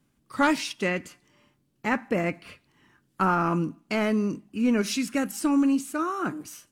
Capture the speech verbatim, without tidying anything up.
crushed it, epic. Um, and, you know, she's got so many songs.